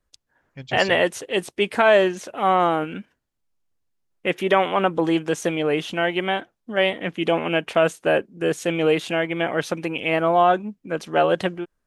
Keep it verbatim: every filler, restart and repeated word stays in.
And Interesting. it's it's because um if you don't want to believe the simulation argument, right? If you don't want to trust that the simulation argument or something analog that's relative to